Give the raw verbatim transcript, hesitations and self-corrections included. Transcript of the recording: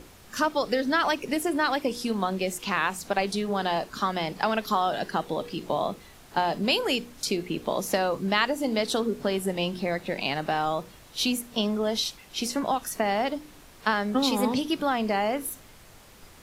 couple, there's not like, this is not like a humongous cast, but I do want to comment, I want to call out a couple of people, uh, mainly two people. So Madison Mitchell, who plays the main character, Annabelle, she's English, she's from Oxford, um, she's in Peaky Blinders.